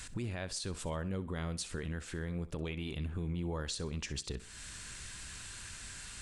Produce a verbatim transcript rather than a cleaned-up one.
We have so far no grounds for interfering with the lady in whom you are so interested.